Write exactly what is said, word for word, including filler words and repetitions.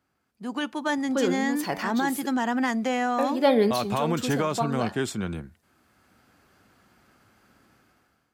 누굴 뽑았는지는 아무한테도 말하면 안 돼요. 아, 다음은 제가 설명할게요, 수녀님.